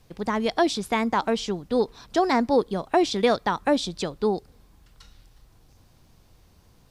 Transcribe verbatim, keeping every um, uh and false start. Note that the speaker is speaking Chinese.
北部大约二十三到二十五度，中南部有二十六到二十九度。